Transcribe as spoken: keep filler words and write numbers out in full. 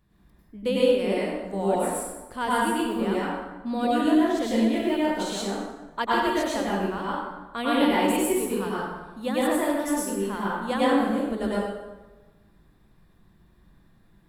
day care, wards, खाजगी खोल्या, modular शल्यक्रिया कक्ष, अतिदक्षता विभाग आणि डायलिसिस विभाग यांसारख्या सुविधा यामध्ये उपलब्ध